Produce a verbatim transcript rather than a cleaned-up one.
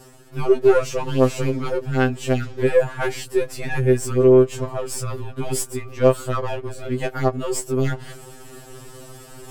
درود بر شما باشد. برای پنجشنبه هشت تیر هزار و چهارصد و دو اینجا خبرگزاری که ابناست و